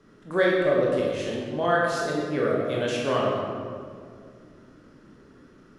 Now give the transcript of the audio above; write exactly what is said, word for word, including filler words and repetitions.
Great publication, Marks and Era in Astronomy.